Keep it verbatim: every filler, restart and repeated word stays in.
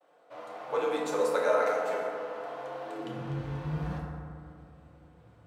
Voglio vincerla sta gara, cacchio.